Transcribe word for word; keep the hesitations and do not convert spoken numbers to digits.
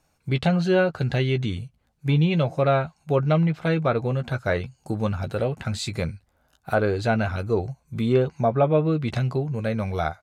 बिथांजोआ खोन्थायो दि बिनि नखरा बदनामनिफ्राय बारग'नो थाखाय गुबुन हादोराव थांसिगोन आरो जानो हागौ बियो माब्लाबाबो बिथांखौ नुनाय नंला।